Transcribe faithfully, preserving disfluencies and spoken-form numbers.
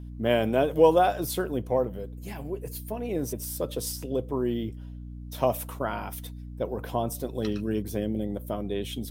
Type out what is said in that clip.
Man, that well, that is certainly part of it. Yeah, it's funny is it's such a slippery, tough craft that we're constantly re-examining the foundations